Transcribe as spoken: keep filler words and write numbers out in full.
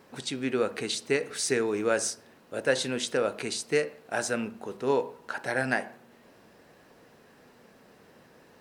唇は決して不正を言わず、私の舌は決して欺くことを語らない。